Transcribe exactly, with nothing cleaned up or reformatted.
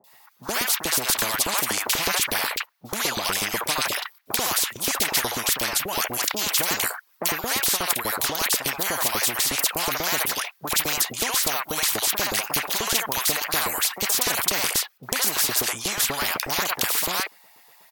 That's because there will often be cash back, real money in your pocket. Plus, you can tell who spends what with each vendor. The right software collects and verifies receipts automatically, which means you'll stop wasteful spending and complete your work in hours instead of days. Businesses that use Ramp want up to five